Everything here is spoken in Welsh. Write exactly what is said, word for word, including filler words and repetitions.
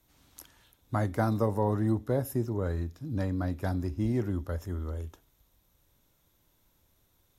Mae ganddo fo rywbeth i ddweud, neu mae ganddi hi rywbeth i'w ddweud.